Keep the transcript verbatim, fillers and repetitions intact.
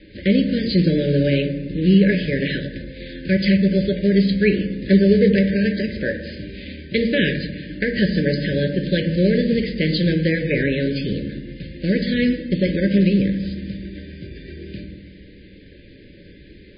Any questions along the way, we are here to help. Our technical support is free and delivered by product experts. In fact, our customers tell us it's like Zorn is an extension of their very own team. Our time is at your convenience.